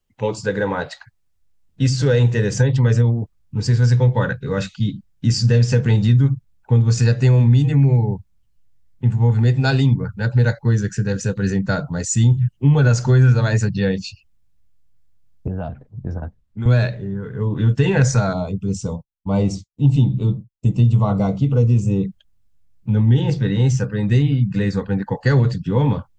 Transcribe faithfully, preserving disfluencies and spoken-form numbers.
pontos da gramática. Isso é interessante, mas eu não sei se você concorda. Eu acho que isso deve ser aprendido quando você já tem um mínimo envolvimento na língua. Não é a primeira coisa que você deve ser apresentado, mas sim uma das coisas a mais adiante. Exato, exato. Não é? Eu, eu, eu tenho essa impressão. Mas, enfim, eu tentei devagar aqui para dizer, na minha experiência, aprender inglês ou aprender qualquer outro idioma